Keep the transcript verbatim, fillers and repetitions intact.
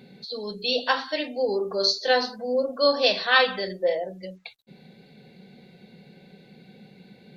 Studi a Friburgo, Strasburgo e Heidelberg.